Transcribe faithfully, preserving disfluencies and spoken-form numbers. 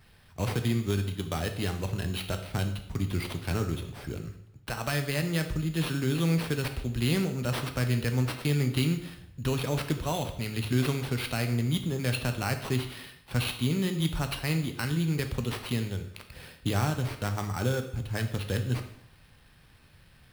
Außerdem würde die Gewalt, die am Wochenende stattfand, politisch zu keiner Lösung führen. Dabei werden ja politische Lösungen für das Problem, um das es bei den Demonstrierenden ging, durchaus gebraucht, nämlich Lösungen für steigende Mieten in der Stadt Leipzig. Verstehen denn die Parteien die Anliegen der Protestierenden? Ja, das, da haben alle Parteien Verständnis